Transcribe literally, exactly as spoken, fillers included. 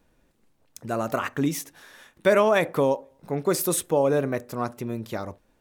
dalla tracklist, però ecco, con questo spoiler metto un attimo in chiaro.